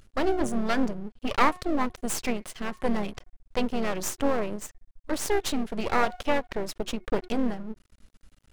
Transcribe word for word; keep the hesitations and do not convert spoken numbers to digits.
When he was in London, he often walked the streets half the night, thinking out his stories, or searching for the odd characters which he put in them.